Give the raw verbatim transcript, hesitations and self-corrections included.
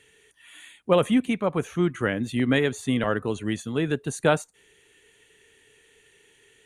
Well, if you keep up with food trends, you may have seen articles recently that discussed